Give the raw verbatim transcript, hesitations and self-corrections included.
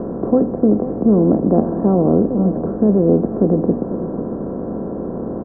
Portrait's tomb at that Sallow was credited for the